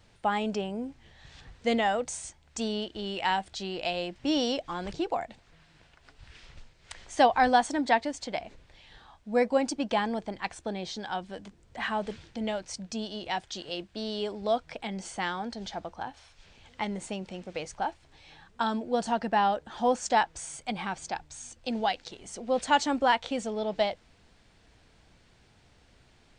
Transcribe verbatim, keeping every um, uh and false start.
finding the notes D, E, F, G, A, B on the keyboard. So our lesson objectives today. We're going to begin with an explanation of the, how the, the notes D, E, F, G, A, B look and sound in treble clef, and the same thing for bass clef. Um, we'll talk about whole steps and half steps in white keys. We'll touch on black keys a little bit